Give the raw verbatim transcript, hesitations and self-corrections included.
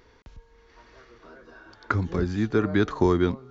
композитор бетховен